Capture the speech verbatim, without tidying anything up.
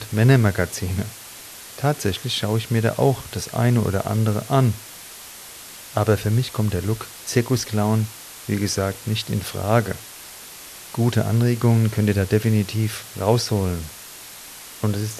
Männermagazine. Tatsächlich schaue ich mir da auch das eine oder andere an. Aber für mich kommt der Look Zirkusclown, wie gesagt, nicht in Frage. Gute Anregungen könnt ihr da definitiv rausholen. Und es ist